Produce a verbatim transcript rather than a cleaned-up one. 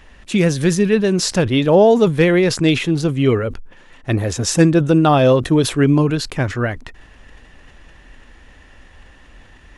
She has visited and studied all the various nations of Europe, and has ascended the Nile to its remotest cataract.